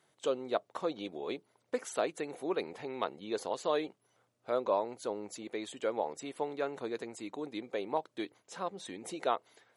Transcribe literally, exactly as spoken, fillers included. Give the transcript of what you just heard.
進入區議會，迫使政府聆聽民意嘅所需。香港眾志秘書長黃之鋒因佢嘅政治觀點被剝奪參選資格，